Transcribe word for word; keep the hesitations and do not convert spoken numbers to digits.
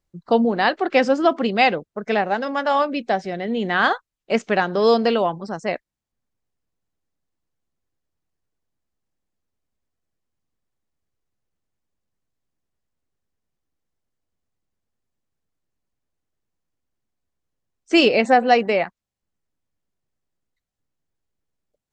comunal, porque eso es lo primero, porque la verdad no me han dado invitaciones ni nada, esperando dónde lo vamos a hacer. Sí, esa es la idea.